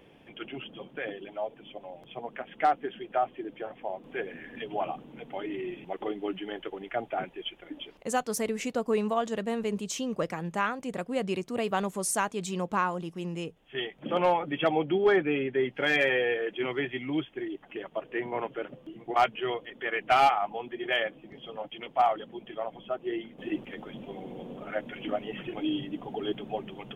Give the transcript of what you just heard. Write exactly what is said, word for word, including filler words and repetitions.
giusto, e le note sono, sono cascate sui tasti del pianoforte e, e voilà, e poi il coinvolgimento con i cantanti eccetera eccetera. Esatto, sei riuscito a coinvolgere ben venticinque cantanti, tra cui addirittura Ivano Fossati e Gino Paoli, quindi... Sì, sono diciamo due dei, dei tre genovesi illustri che appartengono per linguaggio e per età a mondi diversi, che sono Gino Paoli, appunto Ivano Fossati e Izzy, che è questo rapper giovanissimo di, di Cogoleto molto molto